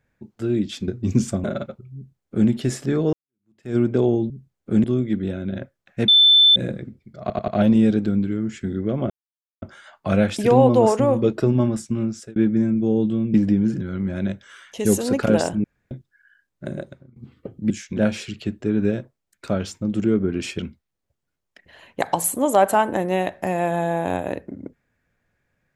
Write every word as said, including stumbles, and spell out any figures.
Yapıldığı için de insan e, önü kesiliyor olabilir. Bu teoride olduğu gibi yani hep e, aynı yere döndürüyormuş gibi ama Yo, araştırılmamasının, doğru. bakılmamasının sebebinin bu olduğunu bildiğimizi biliyorum. Yani yoksa Kesinlikle. karşısında e, bir düşün. İlaç şirketleri de karşısında duruyor böyle şeyin. Ya aslında zaten hani eee,